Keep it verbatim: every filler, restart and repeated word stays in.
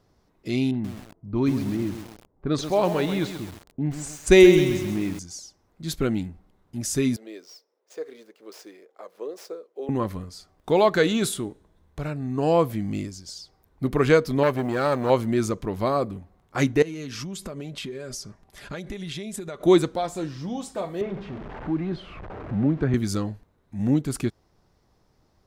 em dois meses. Transforma isso em seis meses. Diz pra mim, em seis meses, você acredita que você avança ou não avança? Coloca isso para nove meses. No projeto nove M A, nove meses aprovado, a ideia é justamente essa. A inteligência da coisa passa justamente por isso. Muita revisão, muitas questões.